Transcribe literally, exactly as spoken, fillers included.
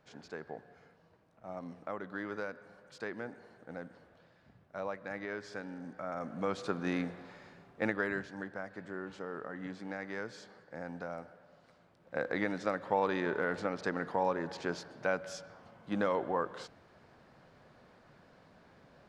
staple. Um, I would agree with that statement, and I, I like Nagios, and uh, most of the integrators and repackagers are, are using Nagios. And uh, again, it's not a quality, or it's not a statement of quality. It's just that's, you know, it works.